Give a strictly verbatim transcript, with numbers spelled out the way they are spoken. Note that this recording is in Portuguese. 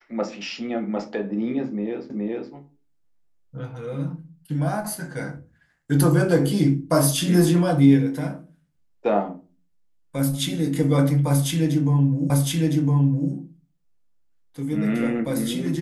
umas fichinhas, umas pedrinhas mesmo, mesmo. Aham. Que massa, cara. Eu tô vendo aqui pastilhas de madeira, tá? Tá. Pastilha, que ó, tem pastilha de bambu, pastilha de bambu. Tô vendo aqui, ó, pastilha de Uhum.